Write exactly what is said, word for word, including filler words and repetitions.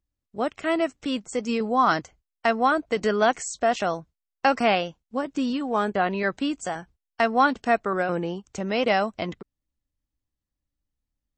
What kind of pizza do you want? I want the deluxe special. Okay, what do you want on your pizza? I want pepperoni, tomato, and